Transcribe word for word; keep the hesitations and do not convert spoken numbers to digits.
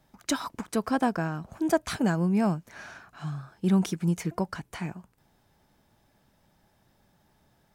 북적북적 하다가 혼자 탁 남으면 아, 이런 기분이 들 것 같아요.